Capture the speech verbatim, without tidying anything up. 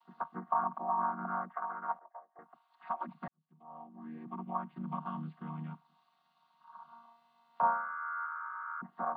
Something pineapple on uh, Charlie Appetite. How much basketball were you able to watch in the Bahamas growing up?